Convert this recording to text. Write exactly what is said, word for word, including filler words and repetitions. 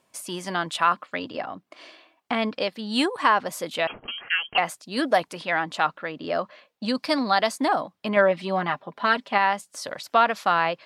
Season on Chalk Radio. And if you have a suggestion guest you'd like to hear on Chalk Radio, you can let us know in a review on Apple Podcasts or Spotify,